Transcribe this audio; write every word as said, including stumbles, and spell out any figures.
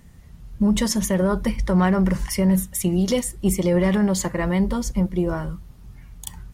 Muchos sacerdotes tomaron profesiones civiles y celebraron los sacramentos en privado.